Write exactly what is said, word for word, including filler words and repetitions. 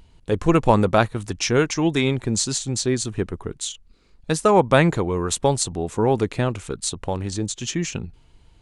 They put upon the back of the church all the inconsistencies of hypocrites, as though a banker were responsible for all the counterfeits upon his institution.